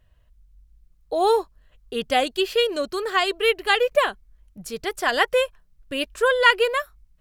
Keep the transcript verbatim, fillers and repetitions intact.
ওঃ! এটাই কি সেই নতুন হাইব্রিড গাড়িটা যেটা চালাতে পেট্রোল লাগে না?